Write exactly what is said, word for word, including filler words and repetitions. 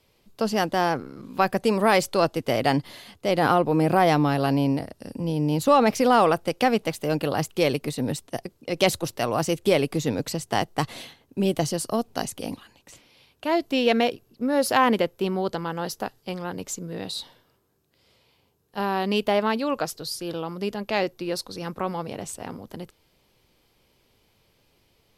Tosiaan tämä, vaikka Tim Rice tuotti teidän, teidän albumin Rajamailla, niin, niin, niin suomeksi laulatte. Kävittekö te jonkinlaista kielikysymystä, keskustelua siitä kielikysymyksestä, että mitäs jos ottaisikin englanniksi? Käytiin ja me myös äänitettiin muutama noista englanniksi myös. Ää, niitä ei vaan julkaistu silloin, mutta niitä on käytetty joskus ihan promomielessä ja muuten.